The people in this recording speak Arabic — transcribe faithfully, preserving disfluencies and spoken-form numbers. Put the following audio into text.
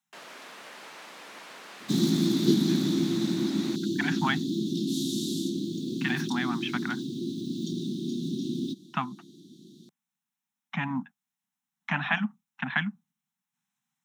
كان اسمه ايه؟ كان اسمه ايه وانا مش فاكره. طب كان كان حلو كان حلو